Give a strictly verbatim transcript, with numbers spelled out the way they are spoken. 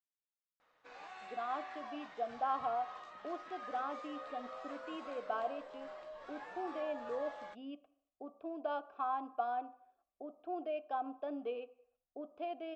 ग्रां च बी जंदा हा। उस ग्रां दी संस्कृति दे बारे च, उत्थूं दे लोक गीत, उत्थूं दा खान पान, उत्थूं दे कम्म धंदे, उत्थे दे